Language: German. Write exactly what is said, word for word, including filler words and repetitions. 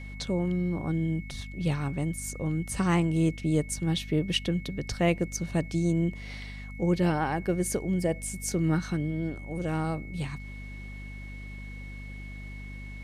Und ja, wenn es um Zahlen geht, wie jetzt zum Beispiel bestimmte Beträge zu verdienen oder gewisse Umsätze zu machen oder ja,